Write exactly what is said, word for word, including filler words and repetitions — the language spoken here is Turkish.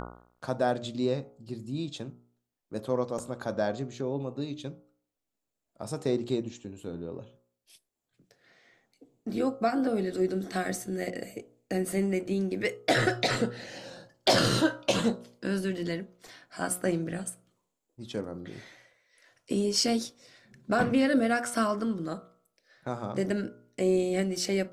kaderciliğe girdiği için ve tarot aslında kaderci bir şey olmadığı için aslında tehlikeye düştüğünü söylüyorlar. Yok, ben de öyle duydum tersine. Yani senin dediğin gibi. Özür dilerim. Hastayım biraz. Hiç önemli değil. Ee, şey ben bir ara merak saldım buna. Aha. Dedim e, hani şey yap